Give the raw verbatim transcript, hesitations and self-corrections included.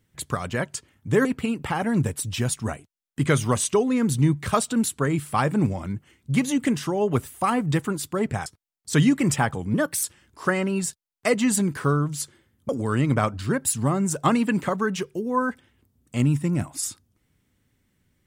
project, they're a paint pattern that's just right. Because Rust-Oleum's new Custom Spray five in one gives you control with five different spray paths, so you can tackle nooks, crannies, edges, and curves, without worrying about drips, runs, uneven coverage, or anything else.